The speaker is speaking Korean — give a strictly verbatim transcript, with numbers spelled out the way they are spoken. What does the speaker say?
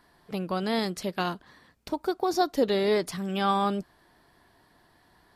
된 거는 제가 토크 콘서트를 작년